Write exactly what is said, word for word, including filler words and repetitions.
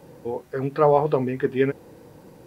Es un trabajo también que tiene